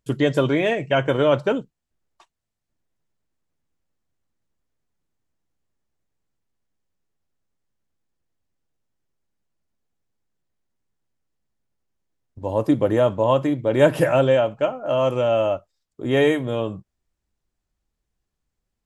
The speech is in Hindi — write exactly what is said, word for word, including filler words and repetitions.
छुट्टियां चल रही हैं, क्या कर रहे हो आजकल? बहुत ही बढ़िया, बहुत ही बढ़िया ख्याल है आपका। और अ, ये अ,